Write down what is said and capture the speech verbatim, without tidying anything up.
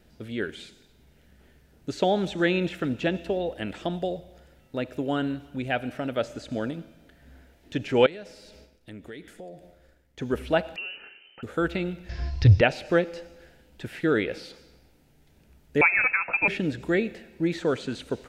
of years. The Psalms range from gentle and humble, like the one we have in front of us this morning, to joyous and grateful, to reflective, to hurting, to desperate, to furious. They are Christians great resources for